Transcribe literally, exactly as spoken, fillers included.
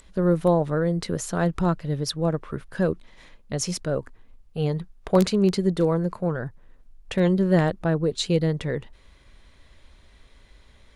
the revolver into a side pocket of his waterproof coat as he spoke, and, pointing me to the door in the corner, turned to that by which he had entered.